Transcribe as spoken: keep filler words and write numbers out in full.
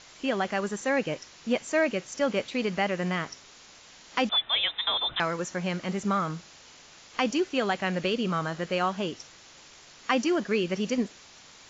feel like I was a surrogate, yet surrogates still get treated better than that. I power was for him and his mom. I do feel like I'm the baby mama that they all hate. I do agree that he didn't